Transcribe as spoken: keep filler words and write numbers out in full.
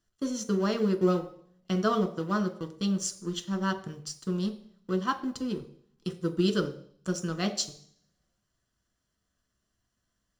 This is the way we grow, and all of the wonderful things which have happened to me will happen to you, if the beetle does not get you.